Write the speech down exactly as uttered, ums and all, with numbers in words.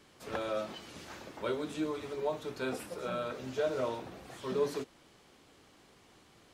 Uh, why would you even want to test uh, in general for those of